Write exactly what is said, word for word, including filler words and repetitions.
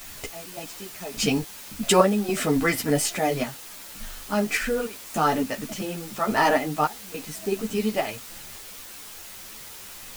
A D H D Coaching, joining you from Brisbane, Australia. I'm truly excited that the team from A D D A invited me to speak with you today.